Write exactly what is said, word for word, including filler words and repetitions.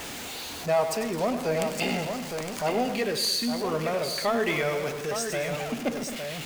Now I'll tell you one thing, I won't get a super amount of cardio with this thing.